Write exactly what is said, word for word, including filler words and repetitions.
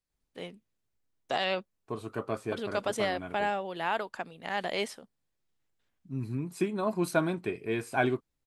de- eh, Por su por capacidad su para atrapar capacidad un árbol. para volar o caminar, a eso. Ujú, sí, no, justamente es algo.